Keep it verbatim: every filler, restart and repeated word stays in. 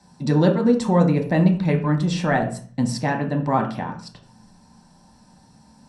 He deliberately tore the offending paper into shreds and scattered them broadcast.